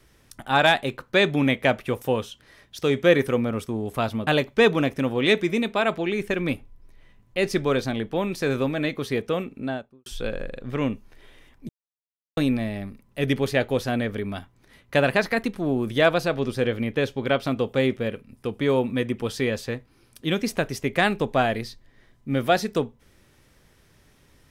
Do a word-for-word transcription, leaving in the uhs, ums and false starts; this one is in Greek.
Άρα εκπέμπουν κάποιο φως στο υπέρυθρο μέρος του φάσματος. Αλλά εκπέμπουν ακτινοβολία επειδή είναι πάρα πολύ θερμοί. Έτσι μπόρεσαν λοιπόν σε δεδομένα είκοσι ετών να τους ε, βρουν. Είναι εντυπωσιακό σαν έβριμα. Καταρχάς, κάτι που διάβασα από τους ερευνητές που γράψαν το paper, το οποίο με εντυπωσίασε, είναι ότι στατιστικά αν το πάρεις, με βάση το